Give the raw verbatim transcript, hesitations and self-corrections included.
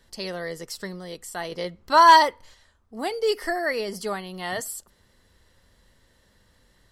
Taylor is extremely excited, but Wendy Curry is joining us.